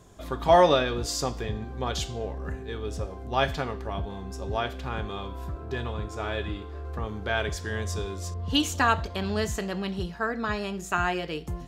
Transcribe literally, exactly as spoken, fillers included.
For Carla, it was something much more. It was a lifetime of problems, a lifetime of dental anxiety from bad experiences. He stopped and listened, and when he heard my anxiety,